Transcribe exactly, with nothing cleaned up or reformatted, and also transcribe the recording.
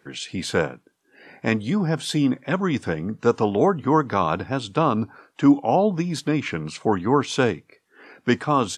he said, and you have seen everything that the Lord your God has done to all these nations for your sake, because